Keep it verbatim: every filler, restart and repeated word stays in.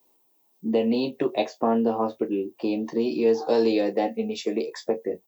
The need to expand the hospital came three years earlier than initially expected.